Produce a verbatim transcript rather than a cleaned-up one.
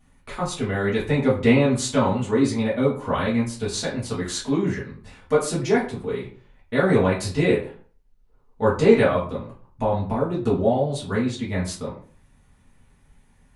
customary to think of Dan Stones raising an outcry against a sentence of exclusion, but subjectively, Arielites did, or data of them, bombarded the walls raised against them.